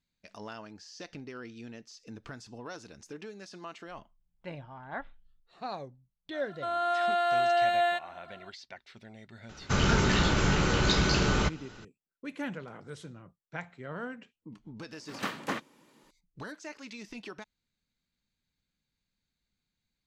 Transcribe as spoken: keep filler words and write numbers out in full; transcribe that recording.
allowing secondary units in the principal residence. They're doing this in Montreal. They are? How dare they? Don't those Quebecois have any respect for their neighborhoods? Immediately. We can't allow this in our backyard. But this is... Where exactly do you think you're back?